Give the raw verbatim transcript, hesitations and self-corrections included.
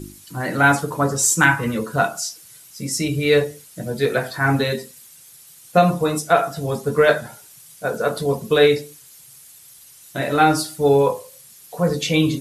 and it allows for quite a snap in your cuts. So you see here, if I do it left-handed, thumb points up towards the grip, uh, up towards the blade, and it allows for quite a change